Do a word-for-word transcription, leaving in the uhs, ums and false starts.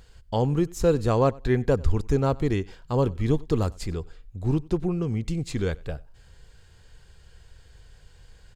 অমৃতসর যাওয়ার ট্রেনটা ধরতে না পেরে আমার বিরক্ত লাগছিল, গুরুত্বপূর্ণ মিটিং ছিল একটা।